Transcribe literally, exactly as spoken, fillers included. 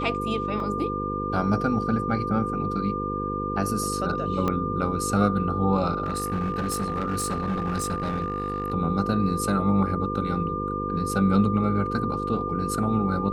حاجات كتير، فاهم قصدي؟ عامة مختلف معاكي تمام في النقطة دي. حاسس اتفضل. لو لو السبب ان هو اصلا انت لسه صغير، لسه هتنضج ولسه هتعمل. طب عامة الانسان عمره ما هيبطل ينضج. الانسان بينضج لما بيرتكب اخطاء، والانسان عمره ما هيبطل